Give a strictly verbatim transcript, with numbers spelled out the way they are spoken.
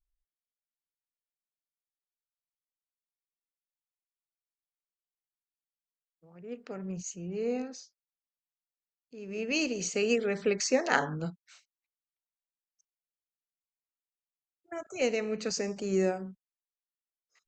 Morir por mis ideas y vivir y seguir reflexionando. No tiene mucho sentido.